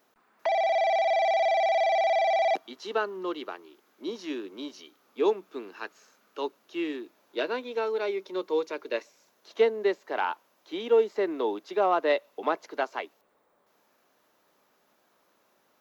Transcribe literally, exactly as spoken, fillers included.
いちばん乗り場ににじゅうにじよんぷん発特急柳ヶ浦行きの到着です。危険ですから黄色い線の内側でお待ちください。